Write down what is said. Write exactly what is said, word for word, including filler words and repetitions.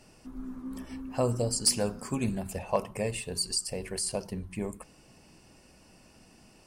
How does the slow cooling of the hot gaseous state result in pure carbon?